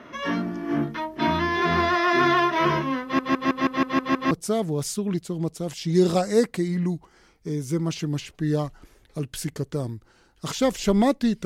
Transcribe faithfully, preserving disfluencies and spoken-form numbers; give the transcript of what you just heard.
מצב, או אסור ליצור מצב שיראה כאילו זה מה שמשפיע על פסיקתם. עכשיו שמעתי את